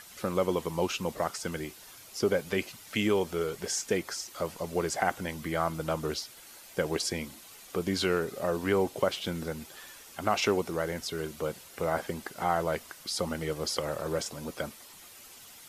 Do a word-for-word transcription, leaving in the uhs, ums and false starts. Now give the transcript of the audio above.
different level of emotional proximity so that they feel the, the stakes of, of what is happening beyond the numbers that we're seeing. But these are, are real questions, and I'm not sure what the right answer is, but, but I think I, like so many of us, are, are wrestling with them.